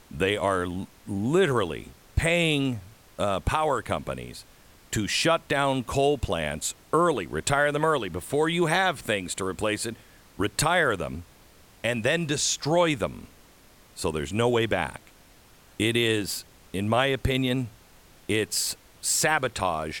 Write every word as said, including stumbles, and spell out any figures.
They are l- literally paying uh, power companies to shut down coal plants early, retire them early, before you have things to replace it, retire them, and then destroy them. So there's no way back. It is, in my opinion, it's sabotage